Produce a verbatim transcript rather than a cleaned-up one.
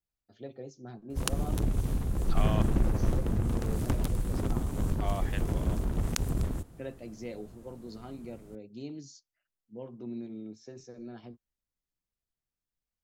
افلام كان اسمها ميز رانر. اه بس ده كنت انا بحب اسمعها. اه حلو اه. ثلاث اجزاء. وفي برضه ذا هانجر جيمز، برضه من السلسله اللي انا احب